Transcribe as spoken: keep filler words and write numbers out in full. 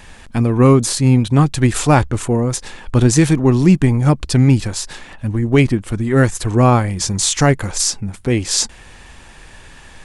and the road seemed not to be flat before us, but as if it were leaping up to meet us, and we waited for the earth to rise and strike us in the face.